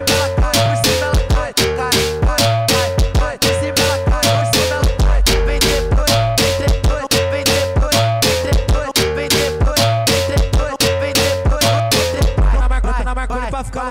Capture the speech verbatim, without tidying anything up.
ela cai, por cima ela cai, cai, cai, cai, cai, por cima ela cai, por cima ela cai. Vem depois, vem depois, vem depois, vem depois, vem depois, vem depois, vem depois, vem depois. Na marcona, na marcona pra ficar